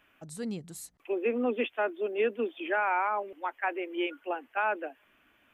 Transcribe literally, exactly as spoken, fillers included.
Estados Unidos. Inclusive nos Estados Unidos já há uma academia implantada